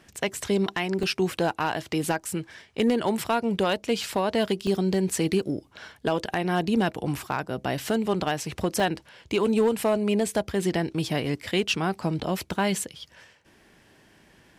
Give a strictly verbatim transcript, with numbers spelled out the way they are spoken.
extrem eingestufte AfD Sachsen in den Umfragen deutlich vor der regierenden C D U. Laut einer D I M A P-Umfrage bei fünfunddreißig Prozent. Die Union von Ministerpräsident Michael Kretschmer kommt auf dreißig.